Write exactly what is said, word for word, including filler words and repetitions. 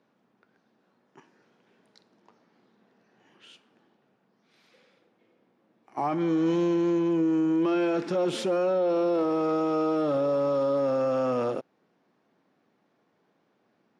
عَمَّ يَتَسَاءَلُونَ